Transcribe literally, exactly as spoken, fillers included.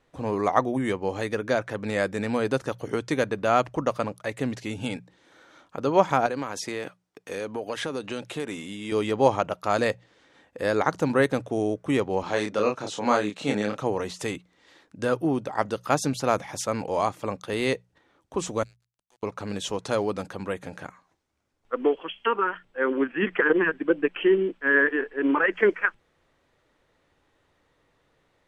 kunuu lacag ugu yaboohay gargaarka bini'aadanimo ee dadka qaxootiga Dadaab ku dhaqan ay ka midka yihiin. haddaba waxaa arrimahaasi booqashada John Kerry iyo yabooha dhaqaale ee lacagta Mareykanku ku yaboohay dalalka Soomaaliya Kenya ka wareystay Daawud Cabdiqaasim Salaad Xasan oo ah falanqeeye ku sugan gobolka Minnesota ee waddanka Mareykanka. booqashada wasiirka arrimaha dibadda Kenya ee Mareykanka